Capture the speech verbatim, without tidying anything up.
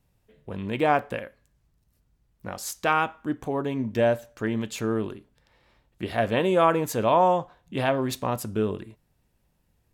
when they got there. Now stop reporting death prematurely. If you have any audience at all, you have a responsibility.